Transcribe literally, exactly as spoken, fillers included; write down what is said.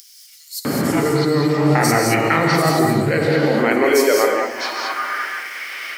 and I will answer to the best of my knowledge and ability.